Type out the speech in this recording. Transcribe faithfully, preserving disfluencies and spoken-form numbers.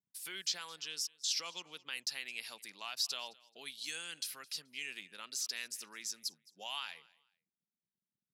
food challenges, struggled with maintaining a healthy lifestyle, or yearned for a community that understands the reasons why.